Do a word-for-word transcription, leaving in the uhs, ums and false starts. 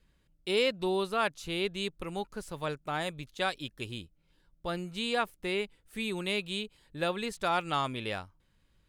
एह् दो ज्हार छे दी प्रमुख सफलताएं बिच्चा इक ही, पं'जी हफ्ते फ्ही उ'नें गी लवली स्टार नाम मिलेआ।